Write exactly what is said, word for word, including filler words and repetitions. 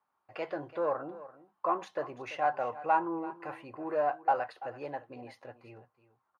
Aquest entorn consta dibuixat al plànol que figura a l'expedient administratiu.